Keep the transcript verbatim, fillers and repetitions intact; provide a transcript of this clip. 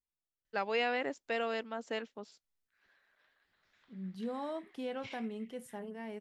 La voy a ver, espero ver más elfos. Yo quiero también que salga